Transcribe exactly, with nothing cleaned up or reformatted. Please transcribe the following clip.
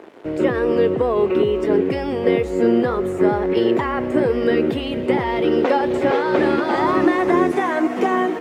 장을 보기 전 끝낼 순 없어 이 아픔을 기다린 것처럼 아마 다 잠깐